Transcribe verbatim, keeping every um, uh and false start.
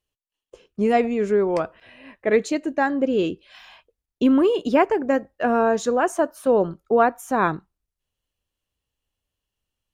Ненавижу его. Короче, этот Андрей. И мы, я тогда э, жила с отцом, у отца.